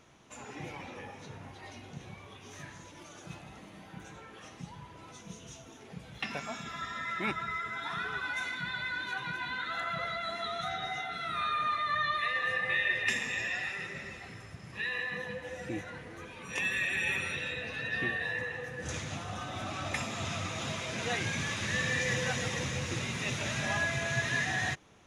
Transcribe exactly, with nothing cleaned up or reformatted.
হুম